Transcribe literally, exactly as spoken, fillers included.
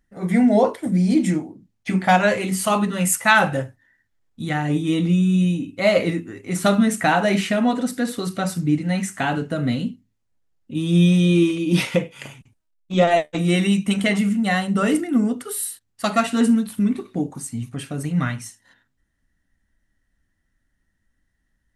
Eu vi um outro vídeo que o cara, ele sobe numa escada e aí ele, é, ele, ele sobe numa escada e chama outras pessoas pra subirem na escada também. E, e aí ele tem que adivinhar em dois minutos. Só que eu acho dois minutos muito pouco, assim, a gente pode fazer em mais.